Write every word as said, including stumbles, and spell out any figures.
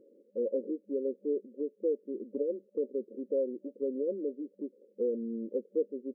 A Rússia lançou dezassete drones contra o território ucraniano, mas isto, um, as forças